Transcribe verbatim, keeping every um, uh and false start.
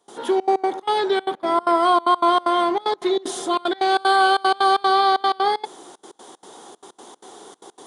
قد قامت الصلاة